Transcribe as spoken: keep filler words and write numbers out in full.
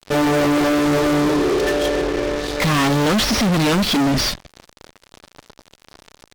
Καλώς τις αγριόχινες.